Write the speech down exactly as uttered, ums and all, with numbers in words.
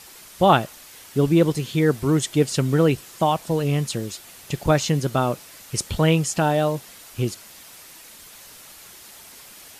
But you'll be able to hear Bruce give some really thoughtful answers to questions about his playing style, his